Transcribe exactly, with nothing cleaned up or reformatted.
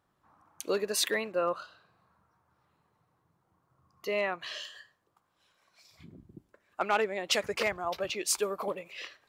Look at the screen, though. Damn. I'm not even gonna check the camera, I'll bet you it's still recording.